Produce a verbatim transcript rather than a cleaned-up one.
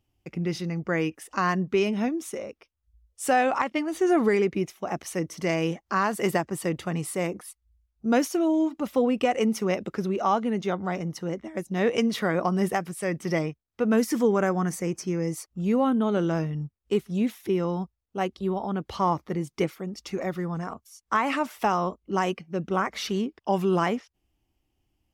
conditioning breaks and being homesick. So I think this is a really beautiful episode today, as is episode twenty-six. Most of all, before we get into it, because we are going to jump right into it, there is no intro on this episode today. But most of all, what I want to say to you is you are not alone if you feel like you are on a path that is different to everyone else. I have felt like the black sheep of life